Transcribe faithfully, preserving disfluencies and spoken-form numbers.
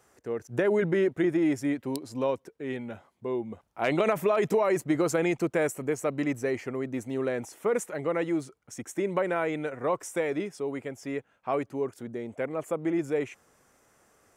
They will be pretty easy to slot in. Boom. I'm gonna fly twice because I need to test the stabilization with this new lens. First, I'm gonna use sixteen by nine Rocksteady so we can see how it works with the internal stabilization.